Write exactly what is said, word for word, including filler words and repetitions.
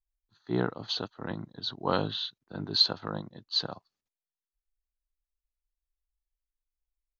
The fear of suffering is worse than the suffering itself.